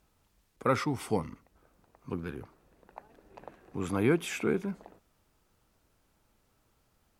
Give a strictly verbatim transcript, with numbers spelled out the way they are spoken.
Прошу фон. Благодарю. Узнаете, что это?